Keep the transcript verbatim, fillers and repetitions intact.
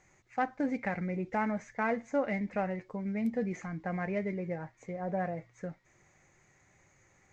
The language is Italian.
Fattosi carmelitano scalzo, entrò nel convento di Santa Maria delle Grazie ad Arezzo.